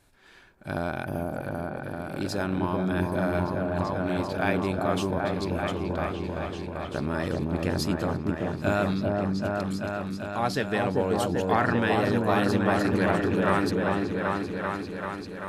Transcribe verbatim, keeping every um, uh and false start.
isänmaamme kauniit äidin kasvot. Tämä ei ole mikään sitaatti. Asevelvollisuus, armeija, joka ensimmäisen kerran tuli ranskalaisille.